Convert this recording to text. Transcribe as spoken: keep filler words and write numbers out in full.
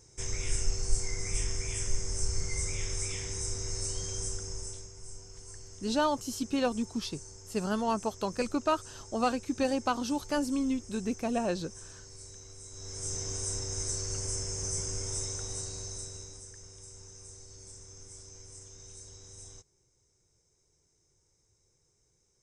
Déjà anticiper l'heure du coucher, c'est vraiment important. Quelque part, on va récupérer par jour quinze minutes de décalage.